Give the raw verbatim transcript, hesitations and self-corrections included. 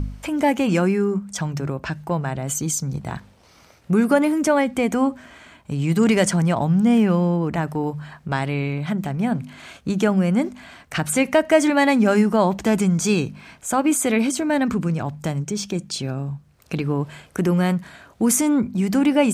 생각의 여유 정도로 바꿔 말할 수 있습니다. 물건을 흥정할 때도 유도리가 전혀 없네요 라고 말을 한다면 이 경우에는 값을 깎아줄 만한 여유가 없다든지 서비스를 해줄 만한 부분이 없다는 뜻이겠죠. 그리고 그동안 옷은 유도리가